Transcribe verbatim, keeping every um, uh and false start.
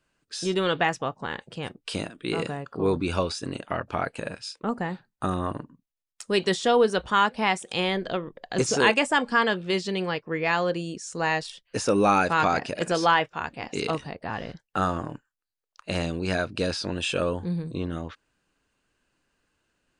You're doing a basketball camp? Camp, yeah. Okay, cool. We'll be hosting it, our podcast. Okay. Um. Wait, the show is a podcast and a. a, so a I guess I'm kind of visioning like reality slash. It's a live podcast. podcast. It's a live podcast. Yeah. Okay, got it. Um, and we have guests on the show. Mm-hmm. You know.